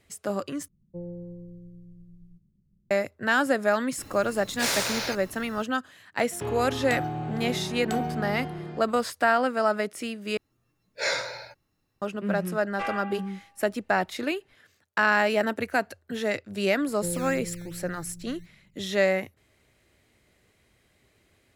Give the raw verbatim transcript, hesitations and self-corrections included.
z toho inst- naozaj veľmi skoro začínať s takýmito vecami, možno aj skôr, že než je nutné, lebo stále veľa vecí vie možno mm-hmm. pracovať na tom, aby sa ti páčili. A ja napríklad, že viem zo svojej skúsenosti, že